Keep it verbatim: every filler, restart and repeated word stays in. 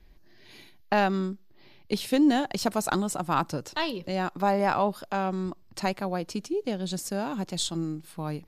Ähm, ich finde, ich habe was anderes erwartet. Ei. Ja, weil ja auch ähm, Taika Waititi, der Regisseur, hat ja schon vor